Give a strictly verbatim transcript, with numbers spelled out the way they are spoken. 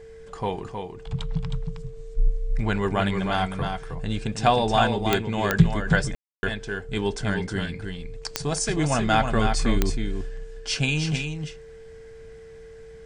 code, code when we're running, when we're the, running macro. the macro. And you can tell you can a line will be ignored. If we press enter, it will turn, it will green. turn green. So let's say so we, let's want, say a we want a macro to change, change